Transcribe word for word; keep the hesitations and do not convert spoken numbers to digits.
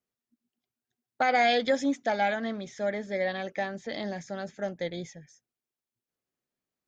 Para ello se instalaron emisores de gran alcance en las zonas fronterizas.